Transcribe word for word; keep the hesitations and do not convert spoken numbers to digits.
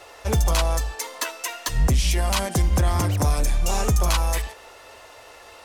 Lollipop. Еще один трак, лали, лоллипоп.